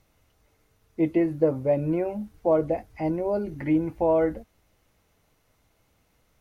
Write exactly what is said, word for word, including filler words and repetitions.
It is the venue for the annual Greenford